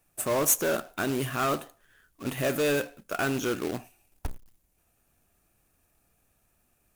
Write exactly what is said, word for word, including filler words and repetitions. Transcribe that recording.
Forster, Annie Hart und Heather D'Angelo.